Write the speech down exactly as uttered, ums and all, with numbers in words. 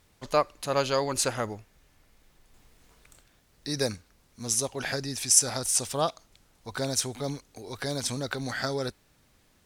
تراجعوا وانسحبوا. إذن مزقوا الحديد في الساحات الصفراء، وكانت وكانت هناك محاولة